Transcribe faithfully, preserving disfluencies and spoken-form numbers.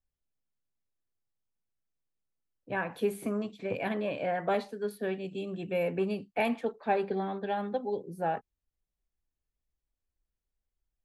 Ya kesinlikle hani e, başta da söylediğim gibi beni en çok kaygılandıran da bu zaten.